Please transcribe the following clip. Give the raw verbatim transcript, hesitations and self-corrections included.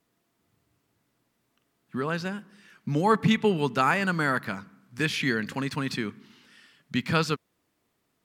You realize that? More people will die in America this year in twenty twenty-two because of